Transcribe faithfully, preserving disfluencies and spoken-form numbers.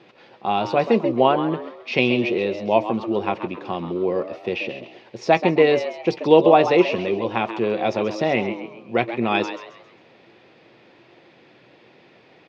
Uh, so I think one change is law firms will have to become more efficient. The second is just globalization. They will have to, as I was saying, recognize